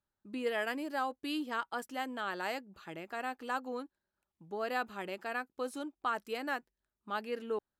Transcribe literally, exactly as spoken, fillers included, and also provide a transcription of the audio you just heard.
बिराडांनी रावपी ह्या असल्या नालायक भाडेकारांक लागून बऱ्या भाडेकारांक पसून पातयेनात मागीर लोक.